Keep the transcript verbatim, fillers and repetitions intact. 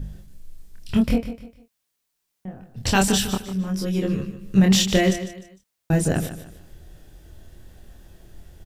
Okay. Klassische Frage, die man so jedem Mensch stellt.